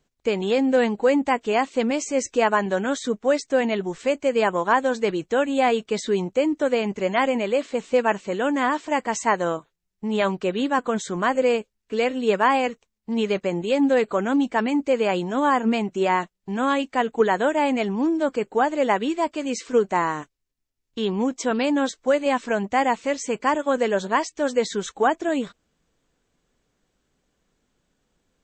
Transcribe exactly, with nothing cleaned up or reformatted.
teniendo en cuenta que hace meses que abandonó su puesto en el bufete de abogados de Vitoria y que su intento de entrenar en el F C Barcelona ha fracasado. Ni aunque viva con su madre, Claire Liebaert, ni dependiendo económicamente de Ainhoa Armentia, no hay calculadora en el mundo que cuadre la vida que disfruta. Y mucho menos puede afrontar hacerse cargo de los gastos de sus cuatro hijos.